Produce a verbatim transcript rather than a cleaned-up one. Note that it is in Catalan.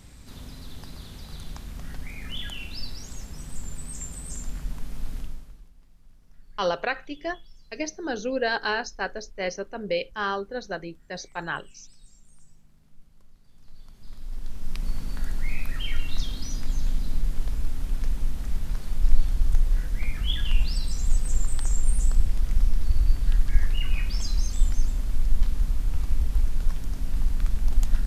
A la pràctica, aquesta mesura ha estat estesa també a altres delictes penals.